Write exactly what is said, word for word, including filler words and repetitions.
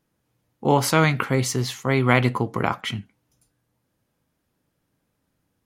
Also increases free radical production.